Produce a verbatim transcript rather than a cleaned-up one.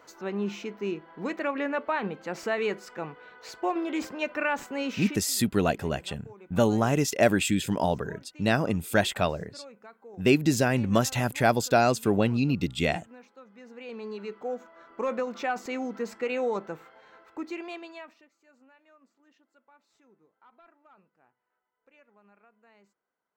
Meet the Superlight Collection, the lightest ever shoes from Allbirds, now in fresh colors. They've designed must-have travel styles for when you need to jet.